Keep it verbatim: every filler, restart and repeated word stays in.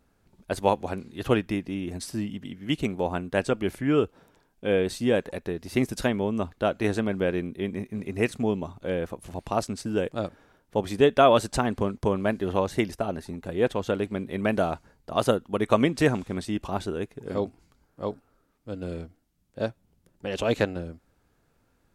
altså hvor, hvor han, jeg tror det er det, hans tid i, i Viking, hvor han, da han så bliver fyret, øh, siger, at, at de seneste tre måneder, der, det har simpelthen været en, en, en, en hets mod mig øh, fra, fra pressens side af. Ja. For at sige, det, der er jo også et tegn på en, på en mand, det er jo så også helt i starten af sin karriere, trods alt ikke, men en mand, der, der også, hvor det kom ind til ham, kan man sige, presset, ikke? Jo, jo, men øh, ja, men jeg tror ikke, han, øh,